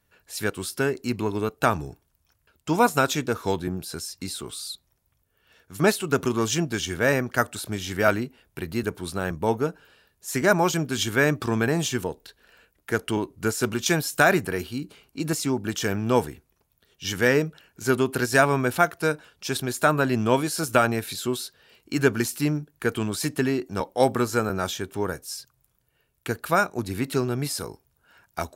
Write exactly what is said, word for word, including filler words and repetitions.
святостта и благодатта му. Това значи да ходим с Исус. Вместо да продължим да живеем, както сме живяли преди да познаем Бога, сега можем да живеем променен живот, като да съблечем стари дрехи и да си облечем нови. Живеем, за да отразяваме факта, че сме станали нови създания в Исус и да блестим като носители на образа на нашия Творец. Каква удивителна мисъл! Ако